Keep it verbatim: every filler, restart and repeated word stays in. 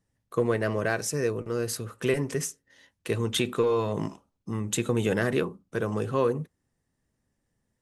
como enamorarse de uno de sus clientes, que es un chico, un chico millonario, pero muy joven.